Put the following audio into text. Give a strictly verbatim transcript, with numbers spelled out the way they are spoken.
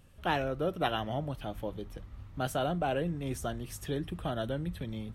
قرارداد رقم‌ها متفاوته. مثلا برای نیسان ایکس تریل تو کانادا میتونید